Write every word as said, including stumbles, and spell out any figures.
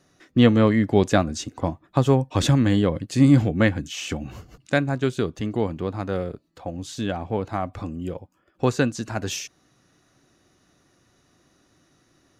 你有没有遇过这样的情况？他说好像没有，就是因为我妹很凶，但他就是有听过很多他的同事啊，或者他的朋友，或甚至他的学